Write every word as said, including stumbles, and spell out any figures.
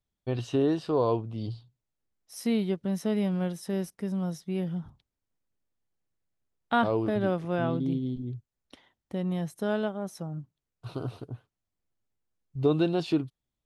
¿Mercedes o Audi? Sí, yo pensaría en Mercedes, que es más vieja. Ah, Audi. pero fue Audi. Y... Tenías toda la razón. ¿Dónde nació el